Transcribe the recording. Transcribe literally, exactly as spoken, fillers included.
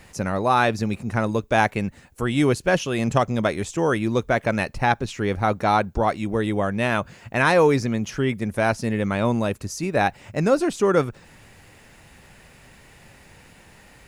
in our lives, and we can kind of look back, and for you especially in talking about your story, you look back on that tapestry of how God brought you where you are now. And I always am intrigued and fascinated in my own life to see that. And those are sort of